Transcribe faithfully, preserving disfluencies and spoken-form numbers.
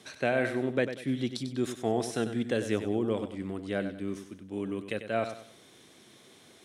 Carthage ont battu l'équipe de France un but à zéro lors du mondial de football au Qatar.